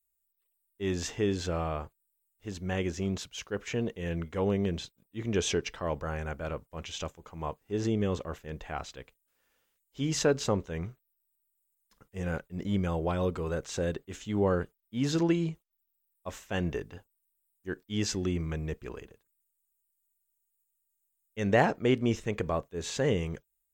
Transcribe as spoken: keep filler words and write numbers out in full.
is his uh, his magazine subscription, and going and you can just search Carl Bryan. I bet a bunch of stuff will come up. His emails are fantastic. He said something in a, an email a while ago that said, if you are easily offended, you're easily manipulated. And that made me think about this saying,